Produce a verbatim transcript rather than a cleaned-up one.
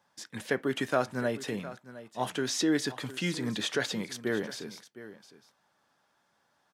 in February two thousand eighteen after a series of confusing and distressing experiences.